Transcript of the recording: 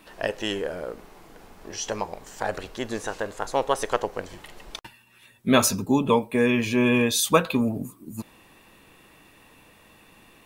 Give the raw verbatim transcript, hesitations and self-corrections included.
a été euh, justement fabriqué d'une certaine façon. Toi, c'est quoi ton point de vue? Merci beaucoup. Donc, euh, je souhaite que vous, vous